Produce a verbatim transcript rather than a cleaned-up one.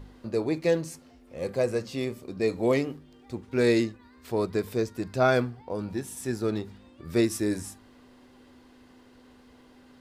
the weekends, uh, Kaizer Chiefs, they're going to play for the first time on this season versus